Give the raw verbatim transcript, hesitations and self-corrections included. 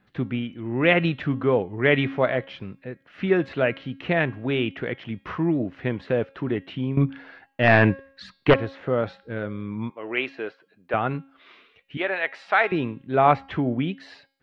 to be ready to go, ready for action. It feels like he can't wait to actually prove himself to the team and get his first um, races done. He had an exciting last two weeks.